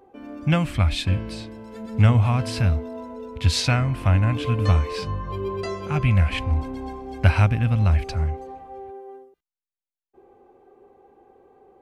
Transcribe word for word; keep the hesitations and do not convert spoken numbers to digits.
No flash suits, no hard sell, just sound financial advice. Abbey National, the habit of a lifetime.